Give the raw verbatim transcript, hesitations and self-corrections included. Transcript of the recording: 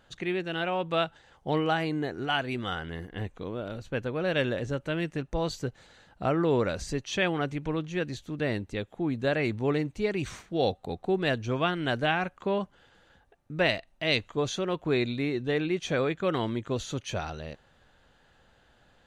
Scrivete una roba, online la rimane. Ecco, aspetta, qual era il, esattamente il post? Allora, se c'è una tipologia di studenti a cui darei volentieri fuoco, come a Giovanna d'Arco, beh, ecco, sono quelli del liceo economico sociale.